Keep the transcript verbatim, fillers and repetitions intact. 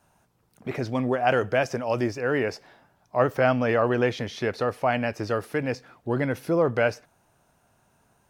Because when we're at our best in all these areas, our family, our relationships, our finances, our fitness, we're going to feel our best